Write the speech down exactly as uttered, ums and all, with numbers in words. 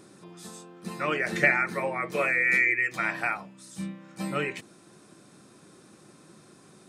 No, you can't roll a blade in my house. No, you can't.